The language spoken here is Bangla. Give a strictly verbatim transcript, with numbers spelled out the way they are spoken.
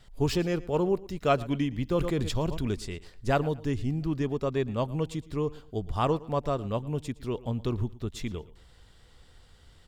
হোসেনের পরবর্তী কাজগুলি বিতর্কের ঝড় তুলেছে, যার মধ্যে হিন্দু দেবতাদের নগ্ন চিত্র ও ভারত মাতার নগ্ন চিত্র অন্তর্ভুক্ত ছিল।